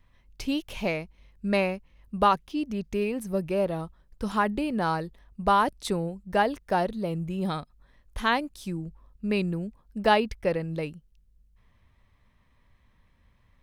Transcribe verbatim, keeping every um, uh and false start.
ਠੀਕ ਹੈ ਮੈਂ ਬਾਕੀ ਡਿਟੇਲਜ਼ ਵਗ਼ੈਰਾ ਤੁਹਾਡੇ ਨਾਲ ਬਾਅਦ 'ਚੋਂ ਗੱਲ ਕਰ ਲੈਂਦੀ ਹਾਂ, ਥੈਂਕ ਯੂ ਮੈਨੂੰ ਗਾਈਡ ਕਰਨ ਲਈ।